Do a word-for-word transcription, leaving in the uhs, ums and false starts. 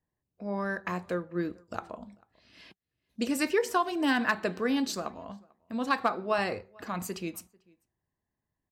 or at the root level? Because if you're solving them at the branch level, and we'll talk about what constitutes